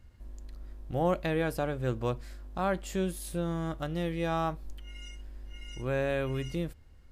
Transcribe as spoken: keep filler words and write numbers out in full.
More areas are available. I'll choose uh, an area where within